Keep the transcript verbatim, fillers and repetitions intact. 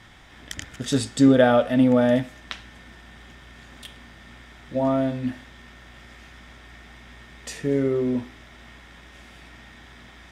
Let's just do it out anyway. One, two,